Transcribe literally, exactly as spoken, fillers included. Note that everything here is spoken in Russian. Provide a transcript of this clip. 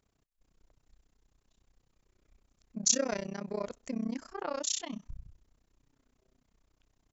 джой набор ты мне хороший